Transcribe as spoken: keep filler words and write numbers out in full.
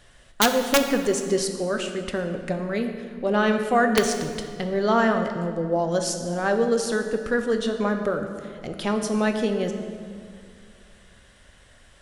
I will think of this discourse, returned Montgomery, when I am far distant, and rely on it, noble Wallace, that I will assert the privilege of my birth, and counsel my king as